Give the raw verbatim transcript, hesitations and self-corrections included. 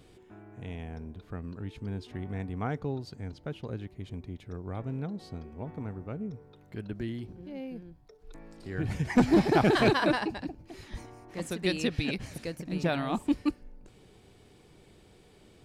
And from Reach Ministry, Mandy Michaels, and special education teacher Robin Nelson. Welcome, everybody. Good to be Yay. here. Good also to good be. to be. It's good to be in general.